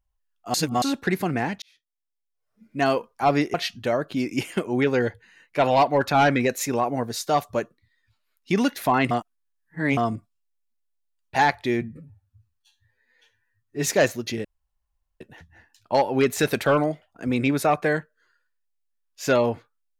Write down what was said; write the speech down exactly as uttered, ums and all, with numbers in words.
Uh, so this was a pretty fun match. Now, obviously, much dark. He, he, Wheeler got a lot more time and get to see a lot more of his stuff, but he looked fine. Uh, um, Pac, dude. This guy's legit. Oh, we had Sith Eternal. I mean, he was out there. So,